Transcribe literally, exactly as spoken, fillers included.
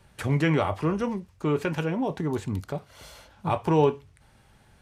경쟁력 앞으로는 좀 그 센터장님은 어떻게 보십니까? 음. 앞으로